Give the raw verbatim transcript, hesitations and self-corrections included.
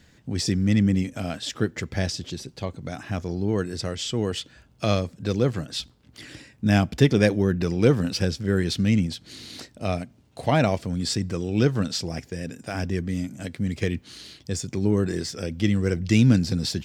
We see many, many uh, scripture passages that talk about how the Lord is our source of deliverance. Now, particularly that word deliverance has various meanings. Uh, quite often when you see deliverance like that, the idea being uh, communicated is that the Lord is uh, getting rid of demons in a situation.